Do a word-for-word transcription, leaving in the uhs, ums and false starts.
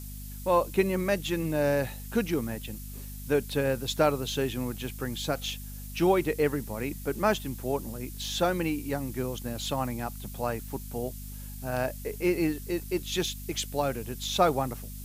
Well, can you imagine, uh, could you imagine that uh, the start of the season would just bring such joy to everybody, but most importantly, so many young girls now signing up to play football. Uh, it is, it, it's just exploded. It's so wonderful.